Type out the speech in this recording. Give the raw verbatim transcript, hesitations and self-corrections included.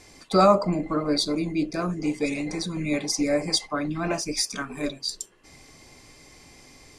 Actuaba como profesor invitado en diferentes universidades españolas y extranjeras.